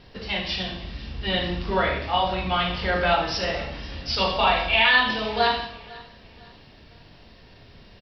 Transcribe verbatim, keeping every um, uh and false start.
attention, then great. All we might care about is A. So if I add the left